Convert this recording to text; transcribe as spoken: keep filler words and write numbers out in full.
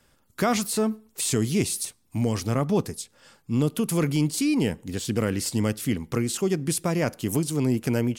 Кажется, все есть, можно работать. Но тут в Аргентине, где собирались снимать фильм, происходят беспорядки, вызванные экономической